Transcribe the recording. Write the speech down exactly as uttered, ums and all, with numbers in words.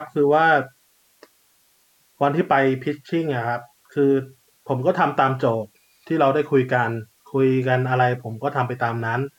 คือว่าวันที่ไปพิชชิ่งอะครับคือผมก็ทำตามโจทย์ที่เราได้คุยกันคุยกันอะไรผมก็ทำไปตามนั้น